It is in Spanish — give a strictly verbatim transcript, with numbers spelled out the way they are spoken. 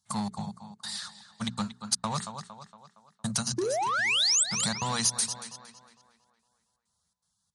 como, como, como único sabor, sabor, sabor, sabor. Entonces, lo que hago es